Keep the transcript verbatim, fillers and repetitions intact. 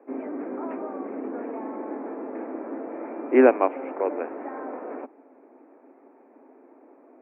Ile masz uszkodzeń?